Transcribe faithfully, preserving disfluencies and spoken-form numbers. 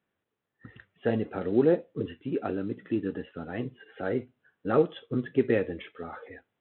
Seine Parole und die aller Mitglieder des Vereins sei „Laut- und Gebärdensprache“.